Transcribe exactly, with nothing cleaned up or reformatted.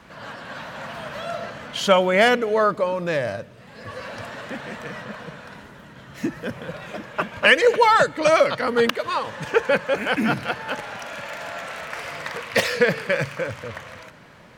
So we had to work on that. And it worked, look. I mean, come on.